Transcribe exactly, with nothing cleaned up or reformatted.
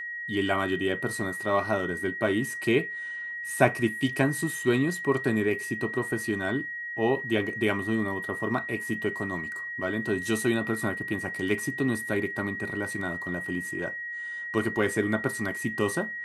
y la mayoría de personas trabajadoras del país que sacrifican sus sueños por tener éxito profesional o, diga- digamos de una u otra forma, éxito económico, ¿vale? Entonces yo soy una persona que piensa que el éxito no está directamente relacionado con la felicidad, porque puede ser una persona exitosa